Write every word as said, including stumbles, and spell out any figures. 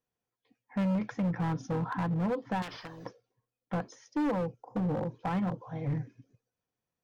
Her mixing console had an old-fashioned, but still cool, vinyl player.